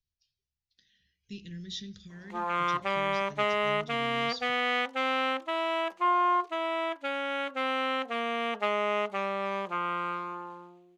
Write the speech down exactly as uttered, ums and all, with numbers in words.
The intermission card, which appears at its end